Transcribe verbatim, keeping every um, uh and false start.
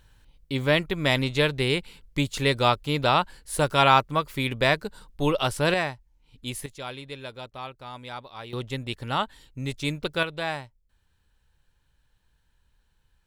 Event manager दे पिछले गाह्कें दा सकारात्मक फीडबैक पुरअसर ऐ, इस चाल्ली दे लगातार कामयाब आयोजन दिक्खना नचिंत करदा ऐ।